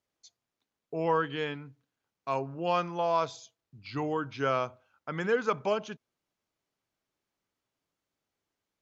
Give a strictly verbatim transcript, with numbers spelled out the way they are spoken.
Oregon, a one-loss Georgia. I mean, there's a bunch of